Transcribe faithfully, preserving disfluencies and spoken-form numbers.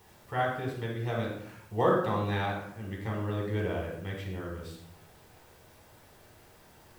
practice, maybe you haven't worked on that and become really good at it. It makes you nervous.